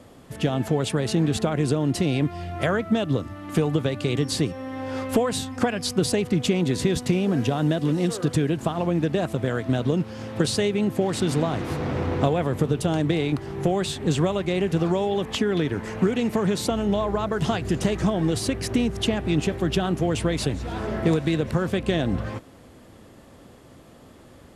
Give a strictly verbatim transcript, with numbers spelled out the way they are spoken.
John Force Racing to start his own team, Eric Medlin filled the vacated seat. Force credits the safety changes his team and John Medlin instituted following the death of Eric Medlin for saving Force's life. However, for the time being, Force is relegated to the role of cheerleader, rooting for his son-in-law Robert Hight to take home the sixteenth championship for John Force Racing. It would be the perfect end